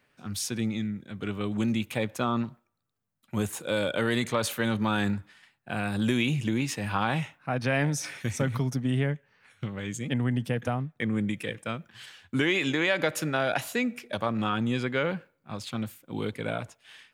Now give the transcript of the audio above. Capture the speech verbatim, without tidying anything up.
I'm sitting in a bit of a windy Cape Town with uh, a really close friend of mine, uh, Louis. Louis, say hi. Hi, James. So cool to be here. Amazing. In windy Cape Town. In windy Cape Town. Louis, Louis, I got to know, I think about nine years ago. I was trying to work it out.